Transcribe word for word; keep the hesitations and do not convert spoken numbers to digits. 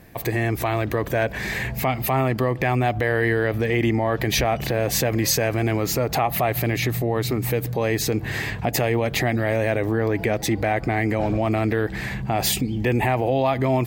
to him, finally broke that, fi- finally broke down that barrier of the eighty mark and shot uh, seventy-seven and was a top five finisher for us in fifth place. And I tell you what, Trent Riley had a really gutsy back nine going one under. Uh, didn't have a whole lot going